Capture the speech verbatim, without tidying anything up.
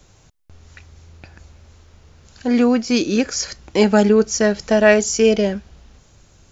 люди икс эволюция вторая серия